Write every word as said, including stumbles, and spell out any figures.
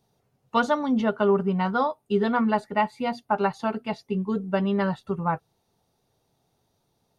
Posa'm un joc a l'ordinador i dona'm les gràcies per la sort que has tingut venint a destorbar-me.